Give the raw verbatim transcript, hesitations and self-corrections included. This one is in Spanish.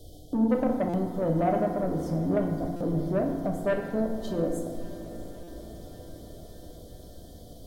un departamento de larga tradición y antropología a Sergio Chiesa.